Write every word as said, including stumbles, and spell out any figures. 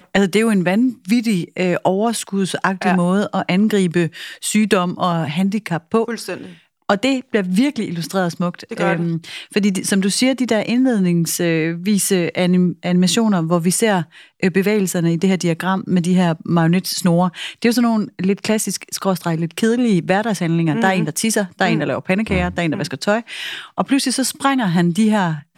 Altså, det er jo en vanvittig øh, overskudsagtig ja. måde at angribe sygdom og handicap på. Fuldstændig. Og det bliver virkelig illustreret smukt. Det gør det. Øhm, fordi, som du siger, de der indledningsvise anim- animationer, hvor vi ser øh, bevægelserne i det her diagram med de her marionetsnore, det er jo sådan nogle lidt klassisk, skråstreg, lidt kedelige hverdagshandlinger. Mm. Der er en, der tisser, der er mm. en, der laver pandekager, der er en, der vasker tøj. Og pludselig så sprænger han de her